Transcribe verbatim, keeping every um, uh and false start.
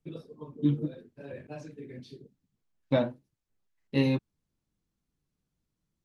Ujú. Claro. Eh,